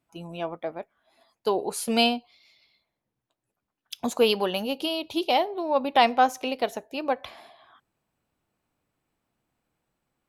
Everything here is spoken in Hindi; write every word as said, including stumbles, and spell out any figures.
ती हूँ या व्हाटएवर, तो उसमें उसको ये बोलेंगे कि ठीक है, तू अभी टाइम पास के लिए कर सकती है बट